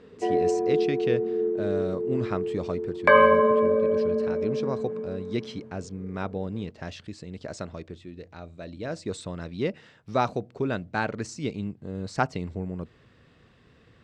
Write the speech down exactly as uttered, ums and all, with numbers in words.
تی اس اچ که اون هم توی هایپرتیرویدی و هایپوتیرویدی دچار تغییر میشه و خب یکی از مبانی تشخیص اینه که اصلا هایپرتیرویدی اولیه است یا ثانویه و خب کلا بررسی این سطح این هورمون‌ها